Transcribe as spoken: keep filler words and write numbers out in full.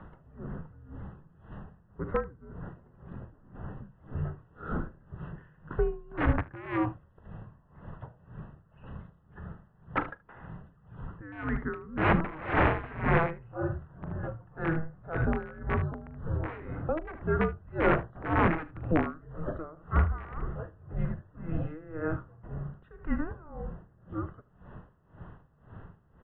What time is it? There we go.